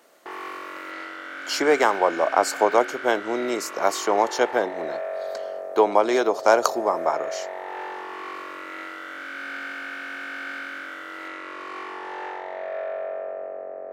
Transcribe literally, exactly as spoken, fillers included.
چی بگم والا، از خدا که پنهون نیست، از شما چه پنهونه. دنبال یه دختر خوبم براش.